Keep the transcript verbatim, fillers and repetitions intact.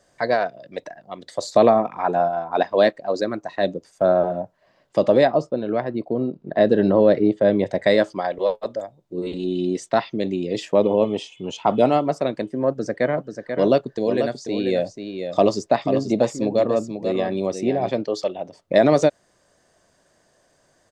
حاجه مت... متفصله على على هواك او زي ما انت حابب. ف فطبيعي اصلا الواحد يكون قادر ان هو ايه فاهم يتكيف مع الوضع ويستحمل يعيش في وضع هو مش مش حابب. انا مثلا كان في مواد بذاكرها بذاكرها والله كنت بقول والله كنت بقول لنفسي لنفسي خلاص استحمل، خلاص دي بس استحمل دي مجرد بس مجرد يعني وسيله يعني عشان توصل لهدفك. يعني انا مثلا